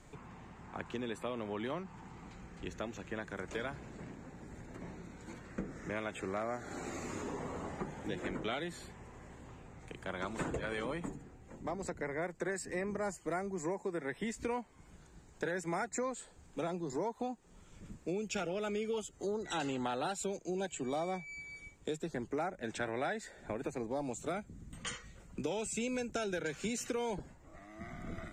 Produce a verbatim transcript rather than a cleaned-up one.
aquí en el estado de Nuevo León. Y estamos aquí en la carretera. Vean la chulada de ejemplares que cargamos el día de hoy. Vamos a cargar tres hembras Brangus rojo de registro, tres machos Brangus rojo, un charol, amigos, un animalazo, una chulada este ejemplar, el charolais. Ahorita se los voy a mostrar. Dos Simmental de registro,